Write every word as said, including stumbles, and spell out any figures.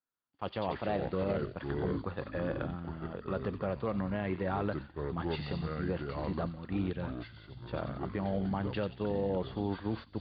Faceva freddo, eh, perché comunque eh, la temperatura non era ideale, ma ci siamo divertiti da morire. Cioè, abbiamo mangiato sul rooftop